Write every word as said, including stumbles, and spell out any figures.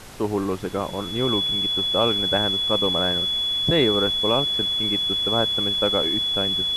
suhullusega on jõulukingituste algne tähendus kaduma läinud. Seejuures pole algselt kingituste vahetamise taga ühte ainsat